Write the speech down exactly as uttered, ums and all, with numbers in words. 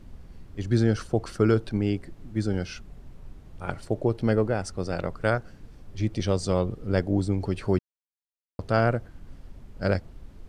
és bizonyos fok fölött még bizonyos pár fokot meg a gázkazárak rá, és itt is azzal legúzunk, hogy hogy határ,